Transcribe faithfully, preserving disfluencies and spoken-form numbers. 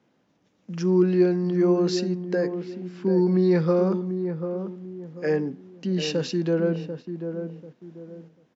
Julian Yeo See Teck, Foo Mee Har and T Sasitharan